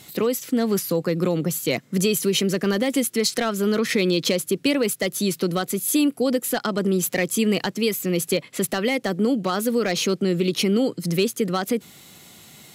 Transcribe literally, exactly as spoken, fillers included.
устройств на высокой громкости. В действующем законодательстве штраф за нарушение части первой статьи сто двадцать семь Кодекса об административной ответственности составляет одну базовую расчетную величину в двести двадцать